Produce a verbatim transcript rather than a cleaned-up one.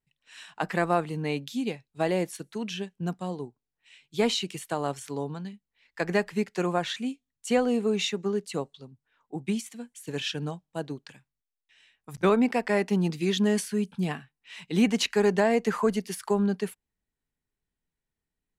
Окровавленная гиря валяется тут же на полу. Ящики стола взломаны. Когда к Виктору вошли, тело его еще было теплым. Убийство совершено под утро. В доме какая-то недвижная суетня. Лидочка рыдает и ходит из комнаты в